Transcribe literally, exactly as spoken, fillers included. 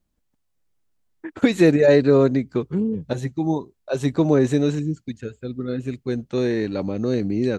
Uy, sería irónico. Así como, así como ese, no sé si escuchaste alguna vez el cuento de la mano de Midas.